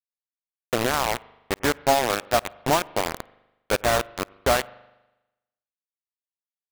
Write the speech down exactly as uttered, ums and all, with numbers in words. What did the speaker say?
So now, if your followers have a smartphone that has the Skype